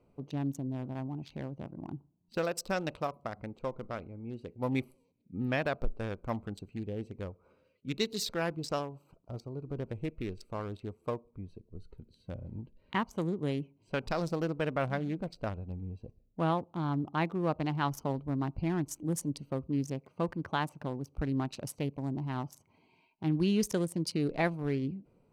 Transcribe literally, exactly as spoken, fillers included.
gems in there that I want to share with everyone. So let's turn the clock back and talk about your music. When we met up at the conference a few days ago, you did describe yourself as a little bit of a hippie as far as your folk music was concerned. Absolutely. So tell us a little bit about how you got started in music. Well, um, I grew up in a household where my parents listened to folk music. Folk and classical was pretty much a staple in the house. And we used to listen to every